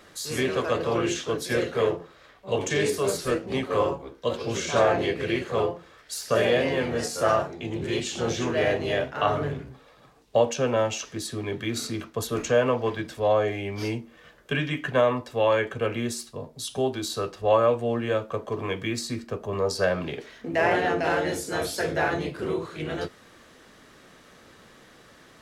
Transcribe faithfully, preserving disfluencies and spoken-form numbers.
Sviatokatolícku cirkev, občianstvo svetníkov, odpúšťanie gríchov, stajenie sa in viečno življenje. Amen. Oče naš, ki si v nebesih, posvečeno bodi Tvoje ime, pridi k nam Tvoje kraljestvo, zgodi se Tvoja volja, kakor v nebesih, tako na zemlji. Daj nam danes naš vsakdanji kruh in